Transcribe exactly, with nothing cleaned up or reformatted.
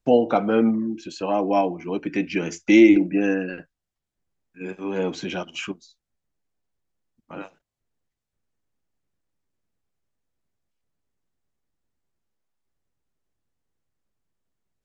fond, quand même, ce sera, waouh, j'aurais peut-être dû rester, ou bien, euh, ouais, ou ce genre de choses. Voilà.